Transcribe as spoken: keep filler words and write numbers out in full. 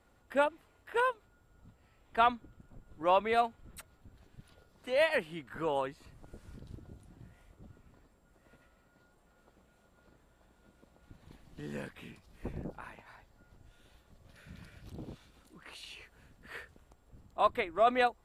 Come, come, come, Romeo. There he goes. Lucky. Okay, Romeo,